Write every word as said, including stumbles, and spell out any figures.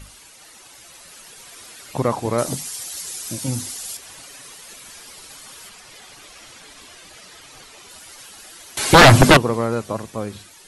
kura-kura. Mm-mm. Ya, betul, kura-kura ada tortoise.